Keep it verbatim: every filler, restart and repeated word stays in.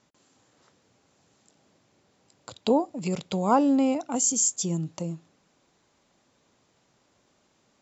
кто виртуальные ассистенты